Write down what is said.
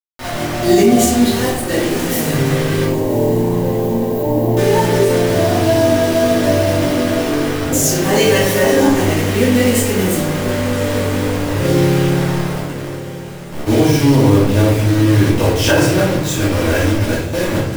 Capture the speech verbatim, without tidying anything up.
L'émission Jazz d'Alex. Sur Aléna F M avec Lionel Eskenazi. Bonjour, bienvenue dans Jazzman sur Aléna F M.